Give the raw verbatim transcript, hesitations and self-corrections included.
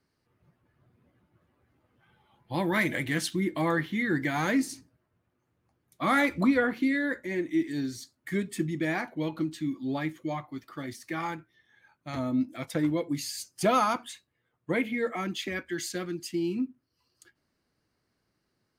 All right, I guess we are here, guys. All right, we are here, and it is good to be back. Welcome to Life Walk with Christ God. Um, I'll tell you what, we stopped right here on chapter seventeen.